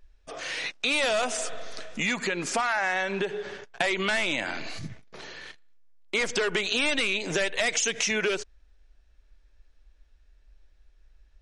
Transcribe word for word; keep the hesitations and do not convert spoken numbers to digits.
If you can find a man, if there be any that executeth